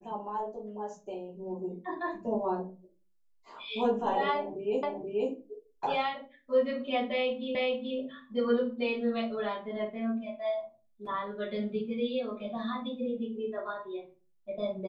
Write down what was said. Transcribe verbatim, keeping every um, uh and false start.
धमाल तो मस्त है मूवी। धमाल बहुत भारी यार मूवी है। यार, वो जब कहता है कि कि जब वो लोग प्लेन में बै- उड़ाते रहते हैं, वो कहता है लाल बटन दिख रही है, वो कहता है हाँ दिख रही दिख रही, दबा दिया, कहता है